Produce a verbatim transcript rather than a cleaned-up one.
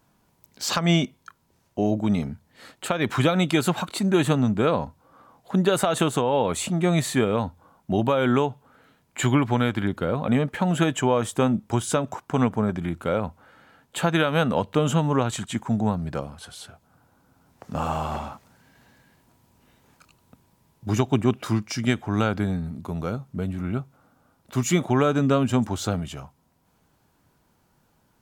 삼이오구 님. 차디 부장님께서 확진되셨는데요. 혼자 사셔서 신경이 쓰여요. 모바일로 죽을 보내드릴까요? 아니면 평소에 좋아하시던 보쌈 쿠폰을 보내드릴까요? 차디라면 어떤 선물을 하실지 궁금합니다. 하셨어요. 아, 무조건 요 둘 중에 골라야 되는 건가요? 메뉴를요? 둘 중에 골라야 된다면 저는 보쌈이죠.